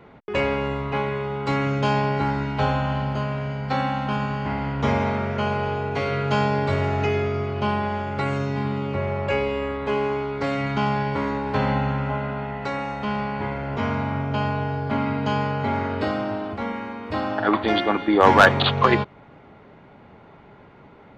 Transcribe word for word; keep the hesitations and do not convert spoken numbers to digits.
Everything's gonna be alright.